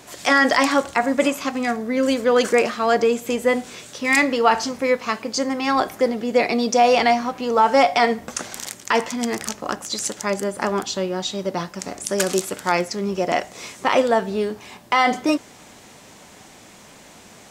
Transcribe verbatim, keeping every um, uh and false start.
And I hope everybody's having a really, really great holiday season. Karen, be watching for your package in the mail. It's going to be there any day, and I hope you love it. And I put in a couple extra surprises. I won't show you. I'll show you the back of it, so you'll be surprised when you get it. But I love you. And thank